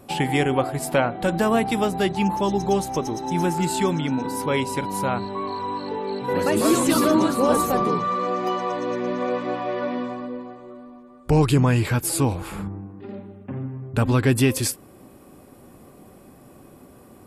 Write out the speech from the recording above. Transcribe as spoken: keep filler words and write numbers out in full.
веры во Христа, так давайте воздадим хвалу Господу и вознесем Ему свои сердца. Вознесем Господу! Боги моих отцов, да благодетельствует